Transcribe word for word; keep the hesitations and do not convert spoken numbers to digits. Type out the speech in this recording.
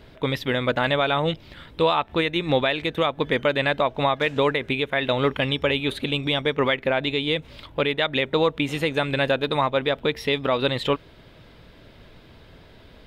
आपको मैं इस वीडियो में बताने वाला हूं। तो आपको यदि मोबाइल के थ्रू आपको पेपर देना है तो आपको वहां पे डॉट एपीके फाइल डाउनलोड करनी पड़ेगी, उसकी लिंक भी यहां पे प्रोवाइड करा दी गई है। और यदि आप लैपटॉप और पीसी से एग्जाम देना चाहते हैं तो वहाँ पर भी आपको एक सेफ ब्राउज़र इंस्टॉल